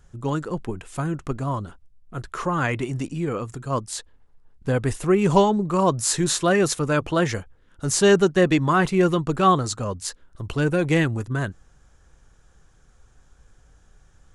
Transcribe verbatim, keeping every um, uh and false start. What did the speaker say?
going upward, found Pegana, and cried in the ear of the gods, There be three home gods who slay us for their pleasure, and say that they be mightier than Pegana's gods, and play their game with men.